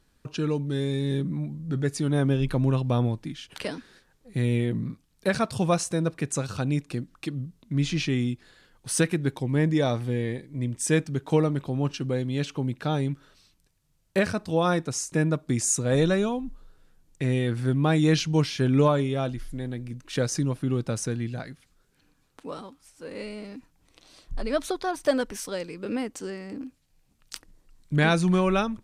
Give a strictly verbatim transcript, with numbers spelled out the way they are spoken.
שלו בבית ציוני אמריקה מול ארבע מאות איש. כן. איך את חובה סטנדאפ כצרכנית, כמישהי שהיא עוסקת בקומדיה ונמצאת בכל המקומות שבהם יש קומיקאים, איך את רואה את הסטנדאפ בישראל היום, ומה יש בו שלא היה לפני, נגיד, כשעשינו אפילו את תעשה לי לייב? וואו, זה... אני מבסוטה על סטנדאפ ישראלי, באמת, זה... מאז ומעולם?